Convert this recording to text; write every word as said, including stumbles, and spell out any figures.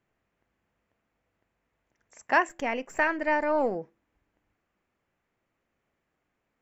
сказки александра роу